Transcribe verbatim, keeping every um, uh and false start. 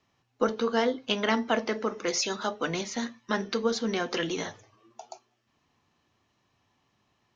Portugal, en gran parte por presión japonesa, mantuvo su neutralidad.